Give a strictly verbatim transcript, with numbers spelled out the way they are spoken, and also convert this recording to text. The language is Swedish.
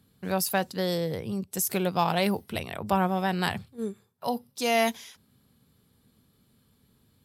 oss för att vi inte skulle vara ihop längre och bara vara vänner. Mm. Och eh,